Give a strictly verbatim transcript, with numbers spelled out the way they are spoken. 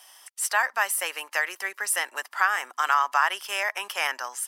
Start by saving thirty-three percent with Prime on all body care and candles.